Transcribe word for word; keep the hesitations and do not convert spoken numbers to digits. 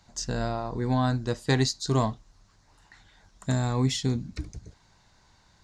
uh, we want the first row. Uh, we should